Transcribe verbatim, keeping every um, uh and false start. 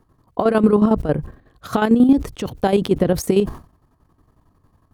اور امروہہ پر خانیت چغتائی کی طرف سے